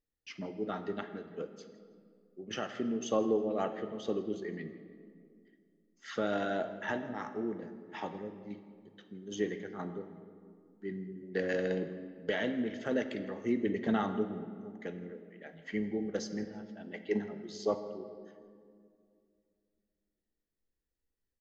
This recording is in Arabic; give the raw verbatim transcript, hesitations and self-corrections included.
مش موجود عندنا إحنا دلوقتي، ومش عارفين نوصل له ولا عارفين نوصل لجزء منه. فهل معقولة الحضارات دي بالتكنولوجيا اللي كانت عندهم، بال... بعلم الفلك الرهيب اللي كان عندهم، انهم كانوا يعني في نجوم راسمينها في اماكنها بالظبط؟